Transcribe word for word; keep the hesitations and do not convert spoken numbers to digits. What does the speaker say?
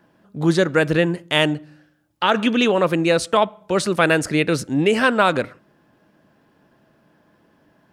Gujar brethren, and arguably one of India's top personal finance creators, Neha Nagar.